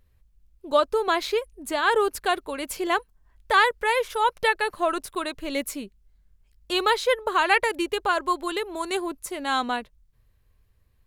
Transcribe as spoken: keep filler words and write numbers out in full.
গত মাসে যা রোজগার করেছিলাম তার প্রায় সব টাকা খরচ করে ফেলেছি। এ মাসের ভাড়াটা দিতে পারবো বলে মনে হচ্ছে না আমার।